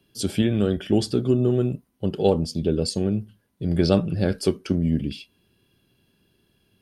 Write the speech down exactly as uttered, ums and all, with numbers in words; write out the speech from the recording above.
zu vielen neuen Klostergründungen und Ordensniederlassungen im gesamten Herzogtum Jülich.